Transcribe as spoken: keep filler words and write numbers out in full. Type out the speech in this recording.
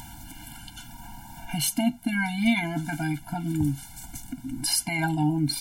I stayed there a year, but I couldn't stay alone.